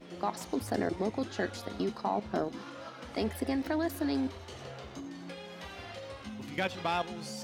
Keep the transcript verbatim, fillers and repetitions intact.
gospel-centered local church that you call home. Thanks again for listening. If you got your Bibles,